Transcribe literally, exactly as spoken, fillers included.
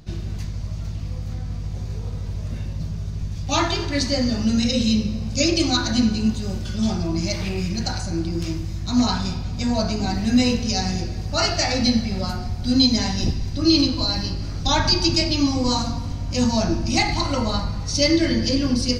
party president lo nu me hin ke dinga adim ding chu no no he du hin ta sam diu hin ama hi e ho dinga nu me ti a hi hoi ta idin piwa tuni na hi tuni ni ko ani party ticket ni muwa e hon he phak lo wa central elung se